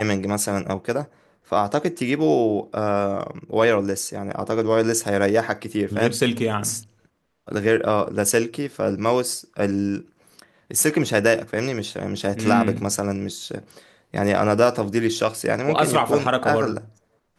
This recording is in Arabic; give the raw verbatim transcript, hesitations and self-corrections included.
جيمنج مثلا او كده، فاعتقد تجيبه وايرلس. يعني اعتقد وايرلس هيريحك كتير، من غير فاهم؟ سلك يعني. بس غير اه لاسلكي، فالماوس ال... السلك مش هيضايقك، فاهمني؟ مش مش هيتلعبك امم. مثلا، مش يعني. انا ده تفضيلي الشخصي، يعني ممكن واسرع في يكون الحركه اغلى. برضه.